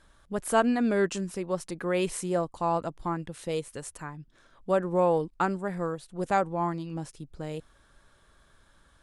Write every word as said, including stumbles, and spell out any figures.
What sudden emergency was the Grey Seal called upon to face this time? What role, unrehearsed, without warning, must he play?